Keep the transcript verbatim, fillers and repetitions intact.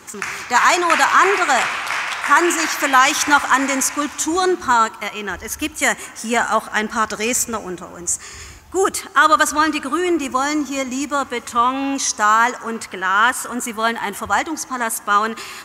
Der eine oder andere kann sich vielleicht noch an den Skulpturenpark erinnern. Es gibt ja hier auch ein paar Dresdner unter uns. Gut, aber was wollen die Grünen? Die wollen hier lieber Beton, Stahl und Glas und sie wollen einen Verwaltungspalast bauen,